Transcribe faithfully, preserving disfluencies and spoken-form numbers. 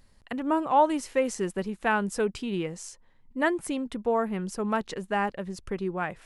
And among all these faces that he found so tedious, none seemed to bore him so much as that of his pretty wife.